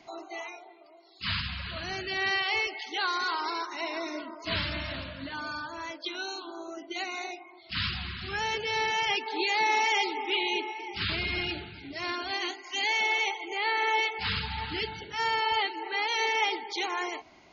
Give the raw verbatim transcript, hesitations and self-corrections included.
ولك لا انت ولا جودك ولك يلبي احنا خينا نتأمل